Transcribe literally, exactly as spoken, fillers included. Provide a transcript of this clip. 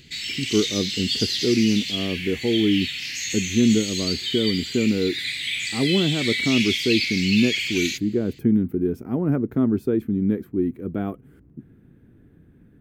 keeper of and custodian of the holy agenda of our show and the show notes, I want to have a conversation next week. So you guys tune in for this. I want to have a conversation with you next week about